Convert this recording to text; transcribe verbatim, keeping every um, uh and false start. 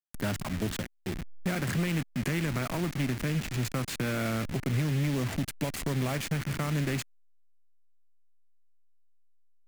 daar staan bossen in. Ja, de gemene delen bij alle drie de bandjes is dat ze uh, op een heel nieuw en goed platform live zijn gegaan in deze